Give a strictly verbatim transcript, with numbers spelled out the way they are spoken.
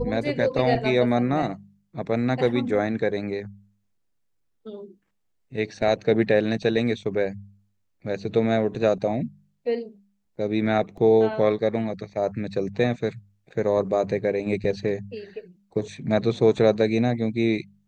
तो मैं तो मुझे वो कहता भी हूँ करना कि अमन पसंद ना, है। अपन ना कभी ज्वाइन करेंगे, हम्म। एक साथ कभी टहलने चलेंगे सुबह। वैसे तो मैं उठ जाता हूँ, फिर। कभी मैं आपको हाँ। कॉल करूँगा तो साथ में चलते हैं फिर फिर और बातें करेंगे कैसे। ठीक है। कुछ मैं तो सोच रहा था कि ना, क्योंकि